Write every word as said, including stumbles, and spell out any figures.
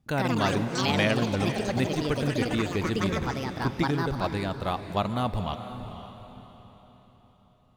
കാരന്മാരും മേളങ്ങളും നെറ്റിപ്പട്ടം കെട്ടിയ ഗജവീരനും കുട്ടികളുടെ പദയാത്ര വർണ്ണാഭമാക്കി.